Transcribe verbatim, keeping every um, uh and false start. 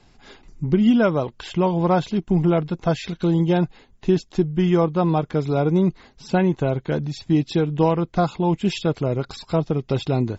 Bir yil avval qishloq vrachlik punktlarida tashkil qilingan tez tibbiy yordam markazlarining sanitarka, dispetcher, dori taxlovchi shtatlari qisqartirib tashlandi.